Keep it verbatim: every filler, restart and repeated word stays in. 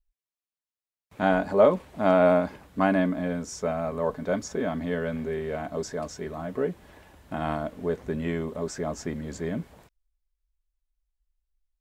Uh, hello, uh, my name is uh, Lorcan Dempsey. I'm here in the uh, O C L C library uh, with the new O C L C museum.